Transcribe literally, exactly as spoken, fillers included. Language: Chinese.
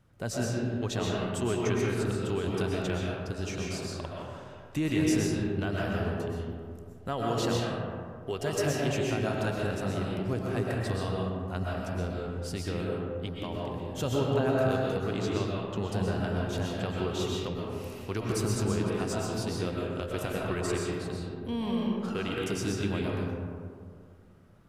但是我想，作为决策者，作为战略家，这是需要思考。第二点是男孩的问题。那我想，我在猜，也许大家在平台上也不会太感受到男孩这个是一个引爆点。虽然说大家可能可能会意识到中国在男孩呢现在有比较多的行动，我就不称之为它是不是一个呃非常 aggressive， 嗯，合理的，这是另外一个。